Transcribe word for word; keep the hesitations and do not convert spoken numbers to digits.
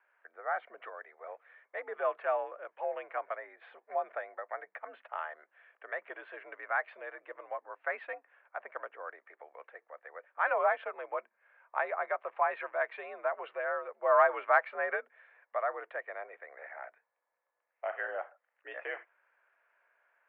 The vast majority will. Maybe they'll tell uh, polling companies one thing, but when it comes time to make a decision to be vaccinated, given what we're facing, I think a majority of people will take what they would. I know I certainly would. I, I got the Pfizer vaccine. That was there where I was vaccinated, but I would have taken anything they had. I hear ya. Me yeah. too.